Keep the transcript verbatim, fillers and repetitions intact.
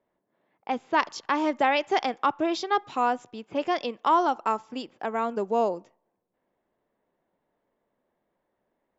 As such, I have directed an operational pause be taken in all of our fleets around the world.